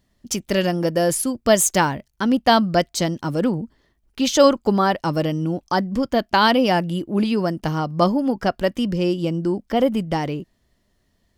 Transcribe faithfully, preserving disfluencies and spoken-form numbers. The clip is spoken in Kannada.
ಚಿತ್ರರಂಗದ ಸೂಪರ್ ಸ್ಟಾರ್ ಅಮಿತಾಭ್ ಬಚ್ಚನ್ ಅವರು ಕಿಶೋರ್ ಕುಮಾರ್ ಅವರನ್ನು ಅದ್ಭುತ ತಾರೆಯಾಗಿ ಉಳಿಯುವಂತಹ ಬಹುಮುಖ ಪ್ರತಿಭೆ ಎಂದು ಕರೆದಿದ್ದಾರೆ.